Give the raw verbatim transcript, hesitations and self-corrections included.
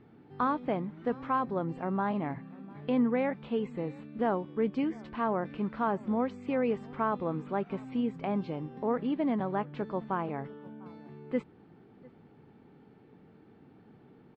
Often, the problems are minor. In rare cases, though, reduced power can cause more serious problems like a seized engine, or even an electrical fire.